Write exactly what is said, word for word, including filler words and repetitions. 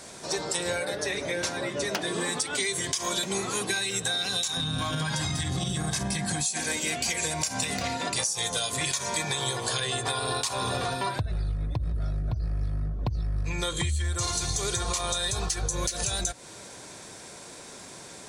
ਜਿੱਥੇ ਅੜਚੇ ਗਾਰੀ ਜਿੰਦ ਵਿੱਚ ਕੇ ਵੀ ਬੋਲ ਨੂੰ ਉਗਾਈਦਾ ਬਾਬਾ ਜਿੱਥੇ ਵੀ ਰੱਖੇ ਖੁਸ਼ ਰਹੀਏ ਖੇੜੇ ਮੱਥੇ ਕਿਸੇ ਦਾ ਵੀ ਹੱਕ ਨਹੀਂ ਖਾਈਦਾ ਨਵੀਂ ਫਿਰੋਜ਼ਪੁਰ ਵਾਲਾ ਅੰਜ ਬੋਲਦਾ ਨਾ